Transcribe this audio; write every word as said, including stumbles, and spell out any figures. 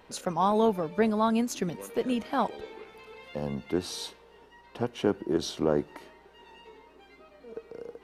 from all over bring along instruments that need help. And this touch-up is like